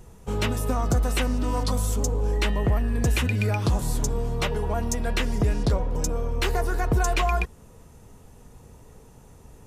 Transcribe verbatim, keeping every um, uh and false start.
I'm a star, got a some new hustle. Number one in the city, I hustle. I be one in a billion double.